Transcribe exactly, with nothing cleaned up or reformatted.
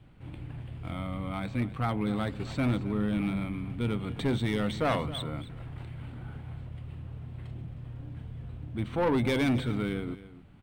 Uh, I think probably like the Senate, we're in a bit of a tizzy ourselves. Uh, before we get into the